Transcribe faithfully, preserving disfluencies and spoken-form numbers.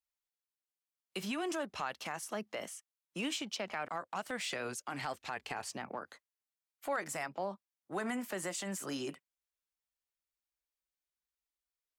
If you enjoyed podcasts like this, you should check out our other shows on Health Podcast Network. For example, Women Physicians Lead,